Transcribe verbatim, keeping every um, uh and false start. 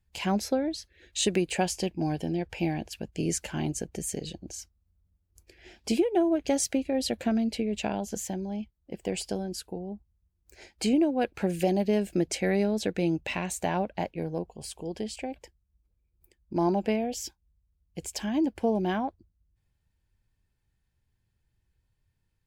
Counselors should be trusted more than their parents with these kinds of decisions. Do you know what guest speakers are coming to your child's assembly if they're still in school? Do you know what preventative materials are being passed out at your local school district? Mama bears, it's time to pull them out.